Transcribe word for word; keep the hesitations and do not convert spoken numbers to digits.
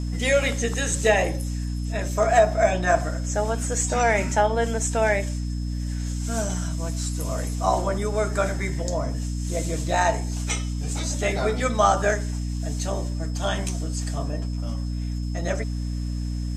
Dearly to this day, and forever and ever. So what's the story? Tell Lynn the story. Uh, what story? Oh, when you were going to be born, you had your daddy. You stayed with your mother until her time was coming. Oh. And every